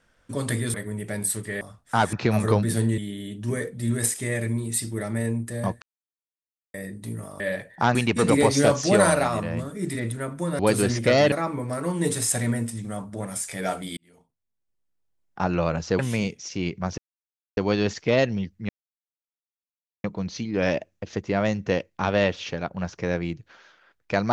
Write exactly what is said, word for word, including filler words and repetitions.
Conto che io sono, quindi penso che Ah, anche un, avrò con- bisogno di due, di due schermi ok. sicuramente, e di una, eh, Ah, quindi io proprio direi di una buona postazione, direi. RAM, io direi di una buona, non Vuoi so due se mi capi, schermi? RAM, ma non necessariamente di una buona scheda video. Allora, se schermi, sì, ma se, se vuoi due schermi, il mio consiglio è effettivamente avercela una scheda video. Che al